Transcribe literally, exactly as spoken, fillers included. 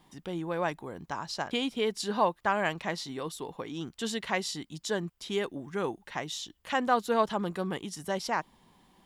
被一位外国人搭讪，贴一贴之后当然开始有所回应，就是开始一阵贴舞热舞开始，看到最后他们根本一直在下